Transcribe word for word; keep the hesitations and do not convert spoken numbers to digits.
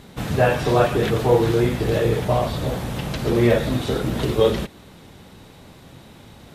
that selected before we leave today, if possible, so we have some certainty.